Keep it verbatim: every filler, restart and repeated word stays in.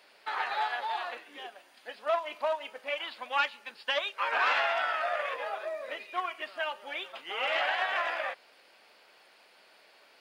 Miss Roly-Poly Potatoes from Washington State. Miss Do-It-Yourself Week. Yeah.